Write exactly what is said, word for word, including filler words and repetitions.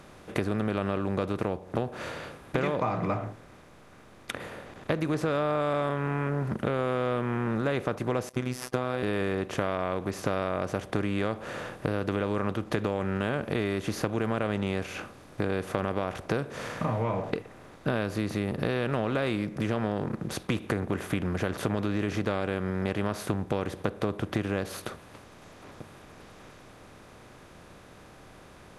che secondo me l'hanno allungato troppo. Però... Che parla? È di questa... Um, um, lei fa tipo la stilista e c'ha questa sartoria eh, dove lavorano tutte donne e ci sta pure Mara Venier che fa una parte. Ah, oh, wow. E, eh sì sì, eh, no, lei diciamo spicca in quel film, cioè il suo modo di recitare mi è rimasto un po' rispetto a tutto il resto.